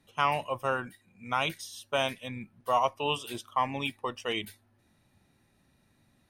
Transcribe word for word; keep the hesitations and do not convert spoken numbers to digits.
account of her nights spent in brothels is commonly portrayed.